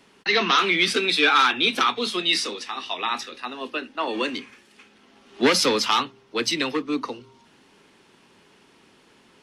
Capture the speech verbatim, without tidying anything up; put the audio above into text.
这个忙于升学啊，你咋不说你手长好拉扯？他那么笨，那我问你，我手长，我技能会不会空？